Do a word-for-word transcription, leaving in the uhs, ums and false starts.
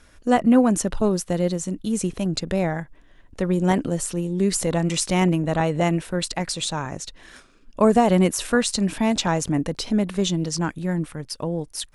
Let no one suppose that it is an easy thing to bear, the relentlessly lucid understanding that I then first exercised, or that in its first enfranchisement the timid vision does not yearn for its old